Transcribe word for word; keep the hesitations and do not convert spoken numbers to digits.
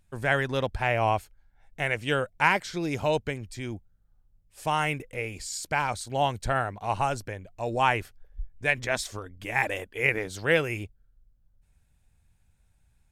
for very little payoff. And if you're actually hoping to find a spouse long-term, a husband, a wife, then just forget it. It is really